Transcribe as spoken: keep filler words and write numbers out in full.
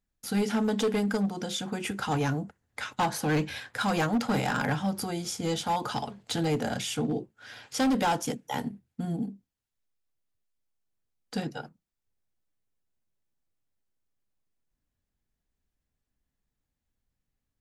所以他们这边更多的是会去烤羊烤哦 ，sorry， 烤羊腿啊，然后做一些烧烤之类的食物，相对比较简单。嗯，对的。